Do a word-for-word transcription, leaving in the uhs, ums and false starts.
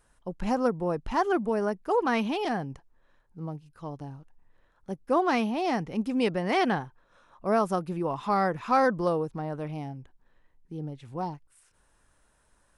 "Oh, Peddler Boy, Peddler Boy, let go my hand," the monkey called out. "Let go my hand and give me a banana, or else I'll give you a hard, hard blow with my other hand," the image of wax.